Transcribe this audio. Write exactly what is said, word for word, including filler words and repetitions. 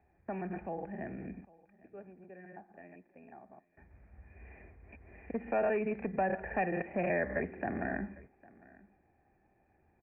someone told him he wasn't good enough for anything else. His father used to buzz cut his hair every summer.